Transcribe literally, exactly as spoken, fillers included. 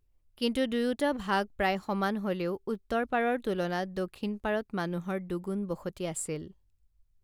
কিন্তু দুয়োটা ভাগ প্ৰায় সমান হলেও উত্তৰ পাৰৰ তুলনাত দক্ষিণ পাৰত মানুহৰ দুগুণ বসতি আছিল